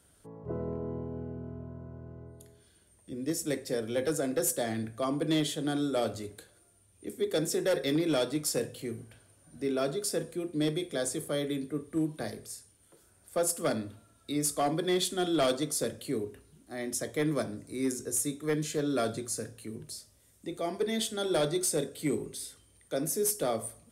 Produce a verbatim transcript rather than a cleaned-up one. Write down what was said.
In this lecture, let us understand combinational logic. If we consider any logic circuit, the logic circuit may be classified into two types. First one is combinational logic circuit and second one is sequential logic circuits. The combinational logic circuits consist of